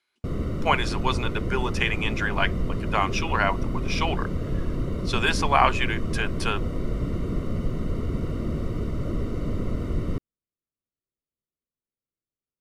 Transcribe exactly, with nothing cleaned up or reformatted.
Point is, it wasn't a debilitating injury like like a Don Schuler had with the, with the shoulder. So this allows you to, to, to